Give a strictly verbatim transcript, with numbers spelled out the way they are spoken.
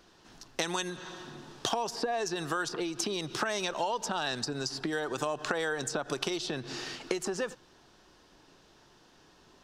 And when Paul says in verse eighteen, praying at all times in the Spirit with all prayer and supplication, it's as if